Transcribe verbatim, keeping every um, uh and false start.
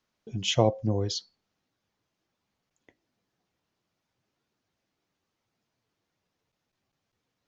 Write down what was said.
and sharp noise.